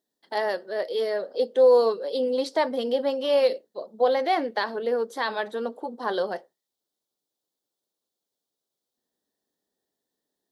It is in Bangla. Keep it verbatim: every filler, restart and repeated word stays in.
আ বা এ একটু ইংলিশটা ভেঙে, ভেঙে ব বলে দেন তাহলে হচ্ছে আমার জন্য খুব ভালো হয়।